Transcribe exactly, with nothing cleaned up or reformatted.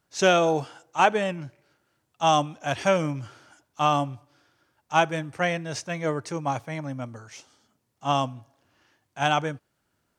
So I've been um, at home, um, I've been praying this thing over two of my family members. Um, and I've been